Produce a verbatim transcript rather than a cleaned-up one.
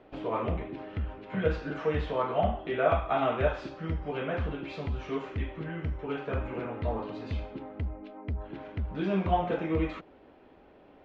sera longue, plus la, le foyer sera grand, et là, à l'inverse, plus vous pourrez mettre de puissance de chauffe et plus vous pourrez faire durer longtemps votre session. Deuxième grande catégorie de foyer,